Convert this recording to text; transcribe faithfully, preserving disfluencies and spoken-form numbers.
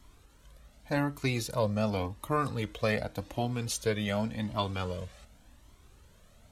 Heracles Almelo currently play at the Pullman Stadion in Almelo.